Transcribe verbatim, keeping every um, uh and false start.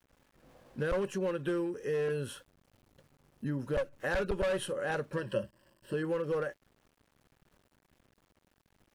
Now what you want to do is you've got add a device or add a printer. So you want to go to